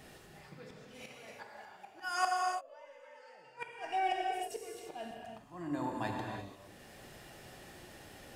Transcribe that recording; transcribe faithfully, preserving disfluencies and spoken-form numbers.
No! This is too much fun. I want to know what my dog